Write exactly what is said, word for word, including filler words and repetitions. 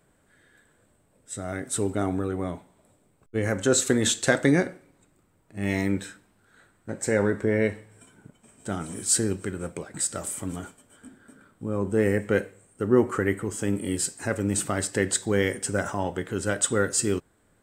So it's all going really well. We have just finished tapping it, and that's our repair done. You see a bit of the black stuff from the weld there, but the real critical thing is having this face dead square to that hole, because that's where it seals.